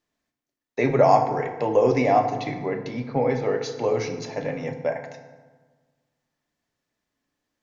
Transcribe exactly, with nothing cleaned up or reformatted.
They would operate below the altitude where decoys or explosions had any effect.